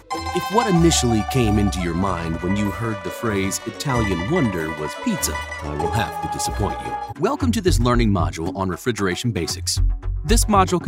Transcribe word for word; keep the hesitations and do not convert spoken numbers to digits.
If what initially came into your mind when you heard the phrase Italian wonder was pizza, I will have to disappoint you. Welcome to this learning module on refrigeration basics. This module